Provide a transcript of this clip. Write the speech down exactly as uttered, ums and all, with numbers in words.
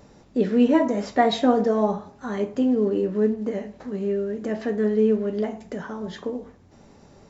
if we have that special door I think we won't that we will definitely won't let the house go